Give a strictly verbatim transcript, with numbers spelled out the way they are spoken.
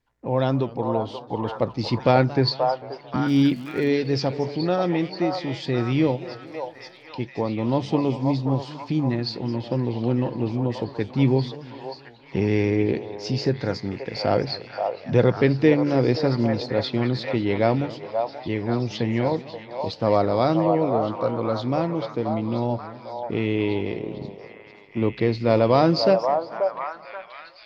orando por los, por los participantes y eh, desafortunadamente sucedió que cuando no son los mismos fines o no son los buenos, los mismos objetivos, eh, sí se transmite, ¿sabes? De repente en una de esas administraciones que llegamos, llegó un señor, estaba alabando, levantando las manos, terminó eh, lo que es la alabanza